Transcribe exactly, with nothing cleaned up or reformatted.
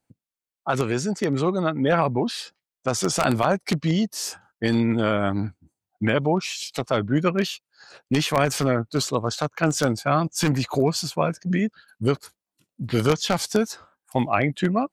Also wir sind hier im sogenannten Meererbusch. Das ist ein Waldgebiet in ähm, Meerbusch, Stadtteil Büderich, nicht weit von der Düsseldorfer Stadtgrenze entfernt. Ziemlich großes Waldgebiet, wird bewirtschaftet vom Eigentümer.